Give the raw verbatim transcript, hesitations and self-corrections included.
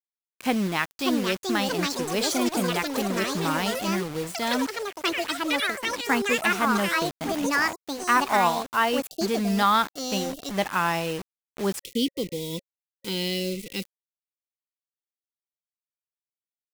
Connecting with my intuition, connecting with my inner wisdom. Frankly, I had no faith in myself at all. I did not think that I was capable of